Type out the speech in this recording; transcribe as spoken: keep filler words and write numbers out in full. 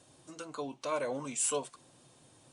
Sunt în căutarea unui soft